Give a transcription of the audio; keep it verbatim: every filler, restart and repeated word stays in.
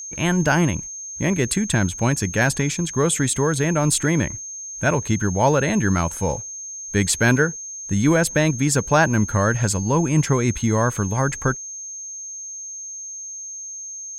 and dining. And get two times points at gas stations, grocery stores, and on streaming. That'll keep your wallet and your mouth full. Big spender? The U S Bank Visa Platinum Card has a low intro A P R for large purchases.